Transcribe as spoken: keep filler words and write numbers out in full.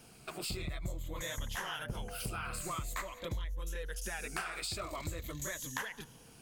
level shit that most will never try to go. Slide, that's why I spark the micro lyrics that ignite a show. I'm living resurrected.